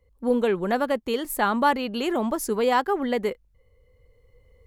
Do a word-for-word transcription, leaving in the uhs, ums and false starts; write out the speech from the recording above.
உங்கள் உணவகத்தில் சாம்பார் இட்லி ரொம்ப சுவையாக உள்ளது